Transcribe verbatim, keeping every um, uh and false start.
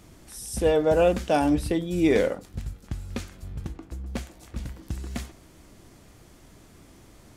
several times a year.